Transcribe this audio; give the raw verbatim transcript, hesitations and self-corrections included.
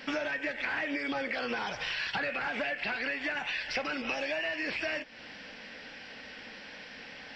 तुझं राज्य काय निर्माण करणार? अरे बाळासाहेब ठाकरेच्या समान बरगड्या दिसतात.